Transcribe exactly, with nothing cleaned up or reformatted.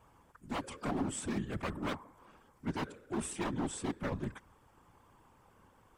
d'être annoncé, il n'y a pas que moi, mais d'être aussi annoncé par des